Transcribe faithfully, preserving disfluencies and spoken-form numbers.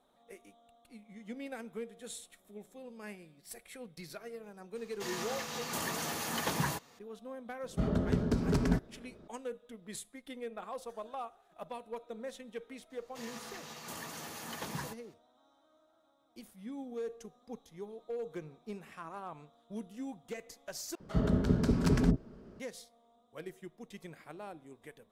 You mean I'm going to just fulfill my sexual desire and I'm going to get a reward? There was no embarrassment. I'm, I'm actually honored to be speaking in the house of Allah about what the Messenger, peace be upon him, said. He said, hey, if you were to put your organ in haram, would you get a sin? Yes. Well, if you put it in halal, you'll get a